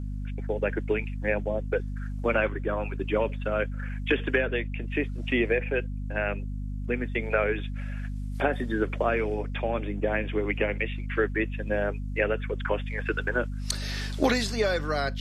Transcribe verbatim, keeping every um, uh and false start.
before they could blink in round one, but weren't able to go on with the job. So just about the consistency of effort, um, limiting those passages of play or times in games where we go missing for a bit, and um, yeah, that's what's costing us at the minute. What is the overarching